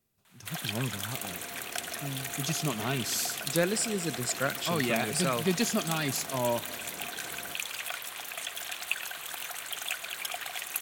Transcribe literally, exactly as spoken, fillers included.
Nothing wrong with that. Mm. They're just not nice. Jealousy is a distraction. Oh yeah, from yourself. They're, they're just not nice. Or